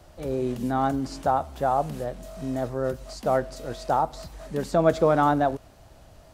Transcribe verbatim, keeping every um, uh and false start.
a non-stop job that never starts or stops. There's so much going on that